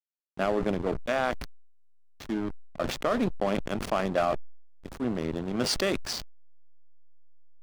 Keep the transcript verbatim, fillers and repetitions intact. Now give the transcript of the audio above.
Now we're going to go back to our starting point and find out if we made any mistakes.